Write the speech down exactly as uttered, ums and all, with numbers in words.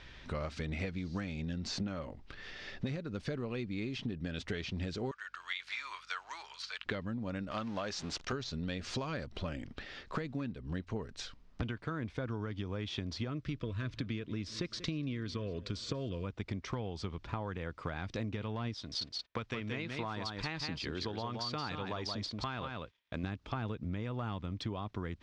off in heavy rain and snow. The head of the Federal Aviation Administration has ordered a review of the rules that govern when an unlicensed person may fly a plane. Craig Wyndham reports. Under current federal regulations, young people have to be at least sixteen years old to solo at the controls of a powered aircraft and get a license. But they, but may, they may fly, fly as passengers, passengers alongside, alongside a licensed, a licensed pilot, pilot, and that pilot may allow them to operate